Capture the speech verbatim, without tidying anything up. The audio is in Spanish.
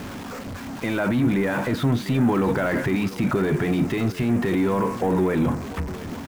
En la Biblia es un símbolo característico de penitencia interior o duelo.